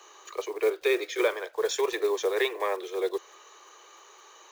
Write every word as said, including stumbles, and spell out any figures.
kasvu prioriteediks ülemineku ressursitõhusale ringmajandusele, kus